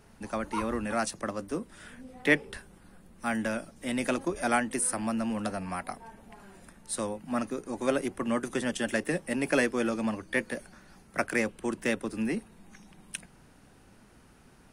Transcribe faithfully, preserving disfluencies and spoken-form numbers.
కాబట్టి ఎవరు నిరాశపడవద్దు. TET and ఎన్నికలకు ఎలాంటి సంబంధం ఉండదన్నమాట. సో మనకు ఒకవేళ ఇప్పుడు నోటిఫికేషన్ వచ్చినట్లయితే ఎన్నికలు అయిపోయేలోగా మనకు టెట్ ప్రక్రియ పూర్తి అయిపోతుంది.